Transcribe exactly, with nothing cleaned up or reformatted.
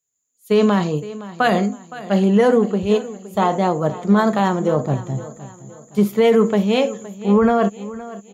same आहे, पण पहिलं रूप हे साध्या वर्तमान काळामध्ये वापरतात, तिसरे रूप हे पूर्ण